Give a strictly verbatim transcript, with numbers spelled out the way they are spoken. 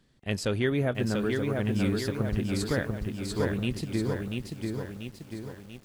And so here we have the and numbers so that we're going to use to complete the square. So what we need to do, what we need to do, what we need to do, what we need